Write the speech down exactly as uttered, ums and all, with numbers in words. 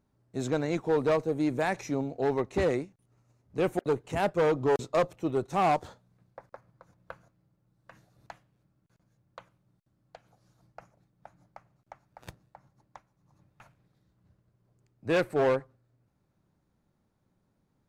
is going to equal delta V vacuum over K. Therefore, the kappa goes up to the top. Therefore,